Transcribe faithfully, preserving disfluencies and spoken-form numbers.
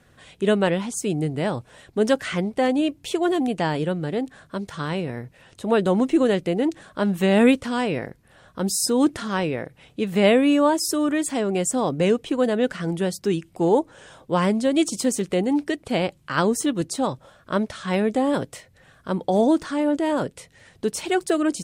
이런 말을 할 수 있는데요. 먼저 간단히 피곤합니다. 이런 말은 I'm tired. 정말 너무 피곤할 때는 I'm very tired. I'm so tired. 이 very와 so를 사용해서 매우 피곤함을 강조할 수도 있고 완전히 지쳤을 때는 끝에 out을 붙여 I'm tired out. I'm all tired out. 또 체력적으로